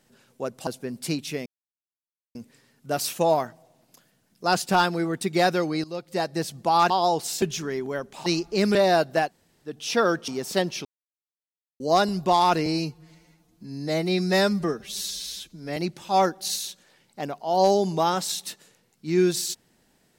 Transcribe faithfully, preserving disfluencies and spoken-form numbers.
what Paul has been teaching thus far. Last time we were together, we looked at this body surgery where Paul said that the church essentially one body, many members, many parts, and all must use